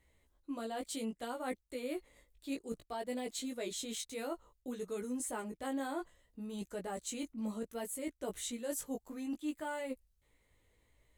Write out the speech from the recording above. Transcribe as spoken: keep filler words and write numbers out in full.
मला चिंता वाटते की उत्पादनाची वैशिष्ट्यं उलगडून सांगताना मी कदाचित महत्त्वाचे तपशीलच हुकवीन की काय.